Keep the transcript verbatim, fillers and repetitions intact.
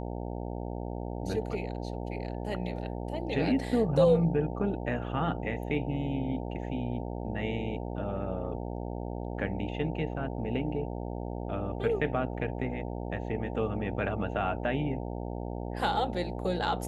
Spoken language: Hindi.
बिल्कुल। शुक्रिया, शुक्रिया, धन्यवाद, चलिए धन्यवाद। तो तो हम बिल्कुल अ, हाँ, ऐसे ही किसी नए अ, कंडीशन के साथ मिलेंगे। अ, फिर हुँ, से बात करते हैं। ऐसे में तो हमें बड़ा मज़ा आता ही है। हाँ, बिल्कुल, आप